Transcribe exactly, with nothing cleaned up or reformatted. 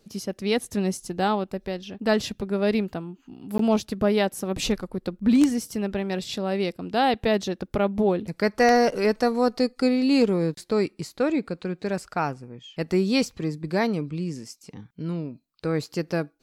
ответственности, да, вот опять же, дальше поговорим, там, вы можете бояться вообще какой-то близости, например, с человеком, да, опять же, это про боль. Так это, это вот и коррелирует с той историей, которую ты рассказываешь. Это и есть про избегание близости. Ну, то есть это